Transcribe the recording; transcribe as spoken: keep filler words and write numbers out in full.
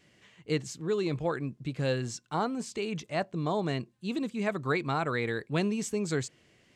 It's really important because on the stage at the moment, even if you have a great moderator, when these things are